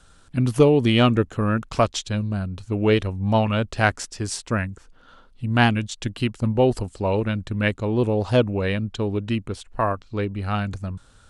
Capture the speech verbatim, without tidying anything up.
And though the undercurrent clutched him and the weight of Mona taxed his strength, he managed to keep them both afloat and to make a little headway until the deepest part lay behind them.